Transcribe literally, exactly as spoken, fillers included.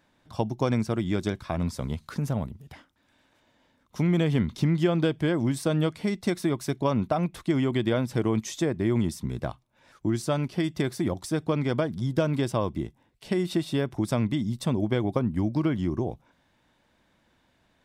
거부권 행사로 이어질 가능성이 큰 상황입니다. 국민의힘 김기현 대표의 울산역 케이티엑스 역세권 땅 투기 의혹에 대한 새로운 취재 내용이 있습니다. 울산 케이티엑스 역세권 개발 이 단계 사업이 케이씨씨의 보상비 이천오백억 원 요구를 이유로